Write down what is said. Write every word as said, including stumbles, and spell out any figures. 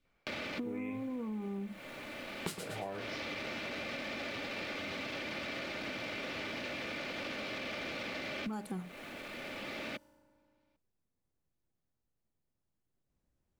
We, their hearts. 맞아.